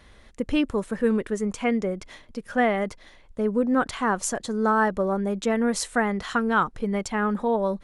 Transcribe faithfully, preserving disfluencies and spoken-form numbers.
The people for whom it was intended declared they would not have such a libel on their generous friend hung up in their town hall,